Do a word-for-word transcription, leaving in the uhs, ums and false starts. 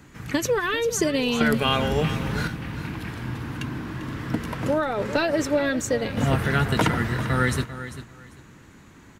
That's where I'm That's sitting. Water bottle. Bro, that is where I'm sitting. Oh, I forgot the charger. Or is it? Or is it? Or is it?